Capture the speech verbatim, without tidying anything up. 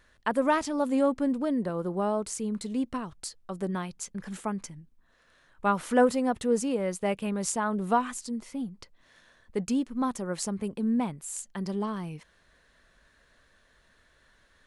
At the rattle of the opened window, the world seemed to leap out of the night and confront him, while floating up to his ears there came a sound vast and faint, the deep mutter of something immense and alive.